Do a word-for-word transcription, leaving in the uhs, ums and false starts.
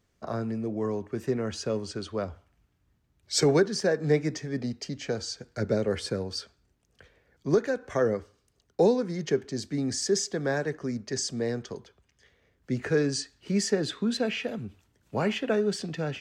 on in the world, within ourselves as well. So what does that negativity teach us about ourselves? Look at Paro. All of Egypt is being systematically dismantled because he says, who's Hashem? Why should I listen to